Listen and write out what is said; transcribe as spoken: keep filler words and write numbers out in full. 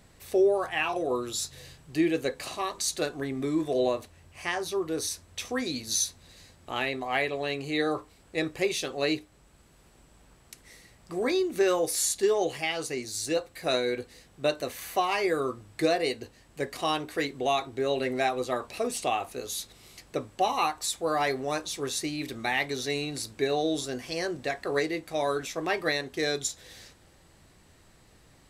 four hours due to the constant removal of hazardous trees. I'm idling here impatiently. Greenville still has a zip code, but the fire gutted the concrete block building that was our post office. The box where I once received magazines, bills, and hand-decorated cards from my grandkids